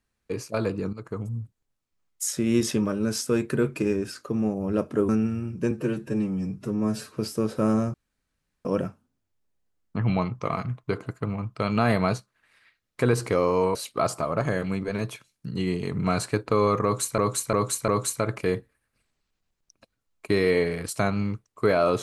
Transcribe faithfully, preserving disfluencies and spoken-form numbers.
Estaba leyendo que es un... Sí, si mal no estoy, creo que es como la producción de entretenimiento más costosa ahora. Es un montón, yo creo que un montón. No, y además que les quedó, pues, hasta ahora se ve muy bien hecho. Y más que todo Rockstar, Rockstar, Rockstar, Rockstar, que, que están cuidadosos